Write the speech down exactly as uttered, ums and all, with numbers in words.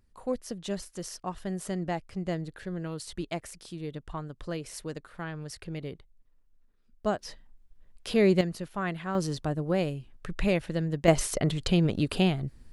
Courts of justice often send back condemned criminals to be executed upon the place where the crime was committed. But carry them to fine houses by the way. Prepare for them the best entertainment you can.